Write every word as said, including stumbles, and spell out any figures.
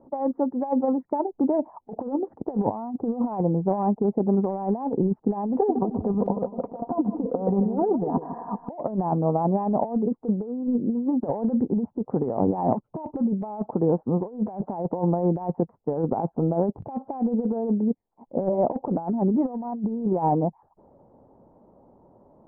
süper, çok güzel bir alışkanlık. Bir de okuduğumuz kitabı o anki ruh halimizi, o anki yaşadığımız olaylarla ilişkilendiriyoruz. O kitabı okuduğumuzdan bir şey öğreniyoruz ya. O önemli olan. Yani orada işte beynimiz de orada bir ilişki kuruyor. Yani o kitapla bir bağ kuruyorsunuz. O yüzden sahip olmayı daha çok istiyoruz aslında. Ve kitap sadece böyle bir e, okunan, hani bir roman değil yani.